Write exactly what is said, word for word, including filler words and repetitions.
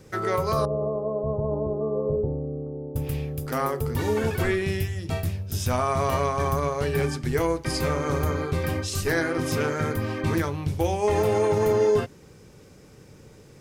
Как глупый заяц бьется сердце в нем боль.